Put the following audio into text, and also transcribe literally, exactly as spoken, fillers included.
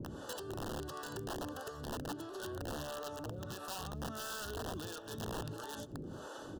Farmer lived in the country.